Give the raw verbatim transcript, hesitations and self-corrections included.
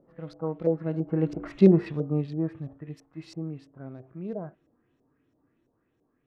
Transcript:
Авторского производителя текстиля сегодня известны в тридцати семи странах мира.